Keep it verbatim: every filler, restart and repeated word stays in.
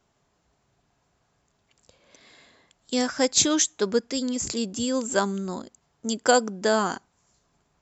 я хочу чтобы ты не следил за мной никогда